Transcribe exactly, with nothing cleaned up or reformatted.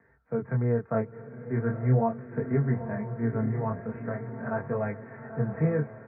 So to me, it's like there's a nuance to everything. There's a nuance of strength, and I feel like in tennis,